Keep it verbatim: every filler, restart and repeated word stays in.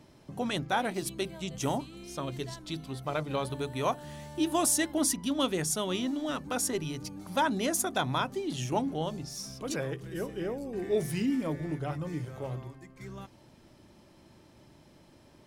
comentar a respeito de John, são aqueles títulos maravilhosos do Belchior, e você conseguiu uma versão aí numa parceria de Vanessa da Mata e João Gomes. Pois é, eu, eu ouvi em algum lugar, não me recordo,